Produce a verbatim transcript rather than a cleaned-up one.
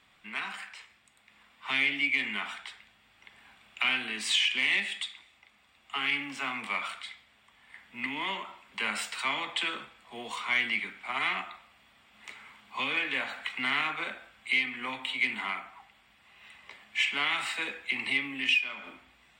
Nacht, heilige Nacht. Alles schläft, einsam wacht. Nur das traute, hochheilige Paar, holder Knabe im lockigen Haar, schlafe in himmlischer Ruh.